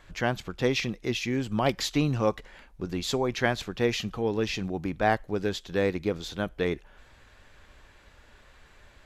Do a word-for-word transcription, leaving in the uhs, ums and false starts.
Transportation issues. Mike Steenhoek with the Soy Transportation Coalition will be back with us today to give us an update